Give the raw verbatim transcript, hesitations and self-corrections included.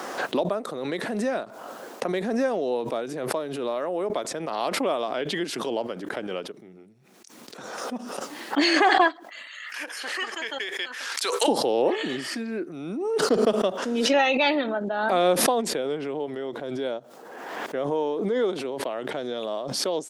老板可能没看见，他没看见我把钱放进去了，然后我又把钱拿出来了，哎，这个时候老板就看见了，就嗯，就哦吼，你是嗯，你是来干什么的？呃，放钱的时候没有看见。然后那个时候反而看见了，笑死